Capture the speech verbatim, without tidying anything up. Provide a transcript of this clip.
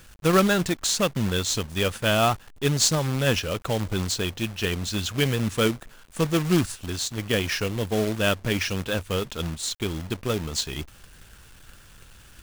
The romantic suddenness of the affair in some measure compensated James's womenfolk for the ruthless negation of all their patient effort and skilled diplomacy.